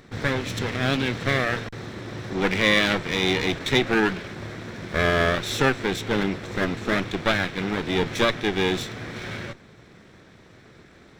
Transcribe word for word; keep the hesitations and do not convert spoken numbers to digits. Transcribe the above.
approach to an all-new car would have a, a tapered uh, surface going from front to back, and what the objective is